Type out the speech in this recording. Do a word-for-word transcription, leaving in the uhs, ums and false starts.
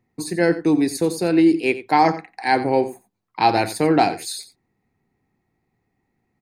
considered to be socially a cut above other soldiers.